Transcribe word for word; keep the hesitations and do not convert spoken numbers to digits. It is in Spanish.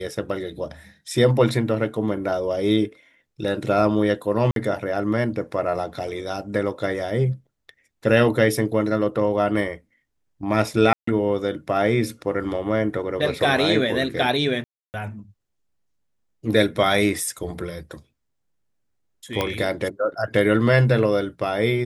ese parque cua- cien por ciento recomendado. Ahí la entrada muy económica realmente para la calidad de lo que hay ahí. Creo que ahí se encuentran los toboganes más largos del país por el momento, creo que Del son ahí, Caribe, del porque Caribe. del país completo. Porque Sí. anterior- anteriormente lo del país